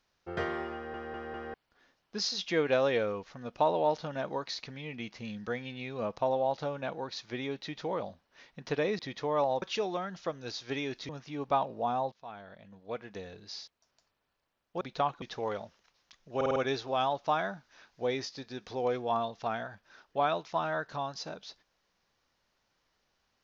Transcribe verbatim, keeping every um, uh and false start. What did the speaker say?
This is Joe Delio from the Palo Alto Networks community team bringing you a Palo Alto Networks video tutorial. In today's tutorial, what you'll learn from this video tutorial with you about WildFire and what it is. What we talk tutorial. What is WildFire? Ways to deploy WildFire. WildFire concepts.